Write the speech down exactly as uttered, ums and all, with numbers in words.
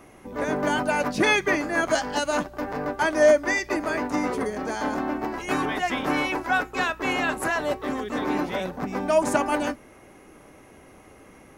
Them brother achieving never ever, and they made the mighty trader. You take tea from Gambia and sell it to the G L P. No, some of them.